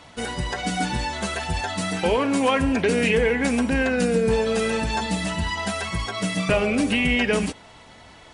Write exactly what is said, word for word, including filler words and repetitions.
பொன் வண்டு எழுந்து சங்கீதம்